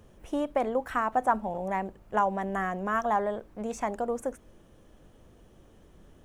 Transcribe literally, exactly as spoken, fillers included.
พี่เป็นลูกค้าประจำของโรงแรมเรามานานมากแล้วดิฉันก็รู้สึก